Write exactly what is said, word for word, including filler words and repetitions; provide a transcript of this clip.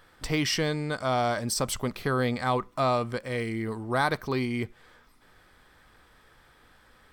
uh, and subsequent carrying out of a radically